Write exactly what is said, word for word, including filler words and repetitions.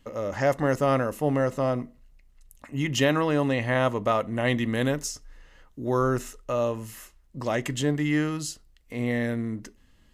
a half marathon or a full marathon, you generally only have about ninety minutes worth of glycogen to use. And